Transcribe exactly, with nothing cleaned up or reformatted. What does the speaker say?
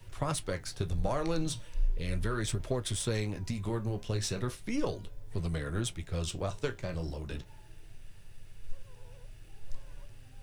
prospects to the Marlins, and various reports are saying Dee Gordon will play center field for the Mariners because, well, they're kind of loaded.